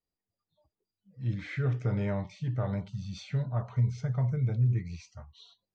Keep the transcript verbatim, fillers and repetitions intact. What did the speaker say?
Ils furent anéantis par l'Inquisition après une cinquantaine d'années d'existence.